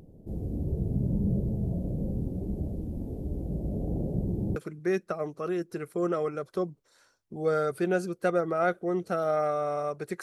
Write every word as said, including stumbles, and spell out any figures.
في البيت عن طريق التليفون او اللابتوب، وفي ناس بتتابع معاك وانت بتكتب